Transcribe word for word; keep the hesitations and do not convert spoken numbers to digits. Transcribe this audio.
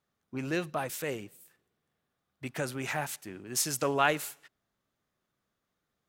We live by faith because we have to. This is the life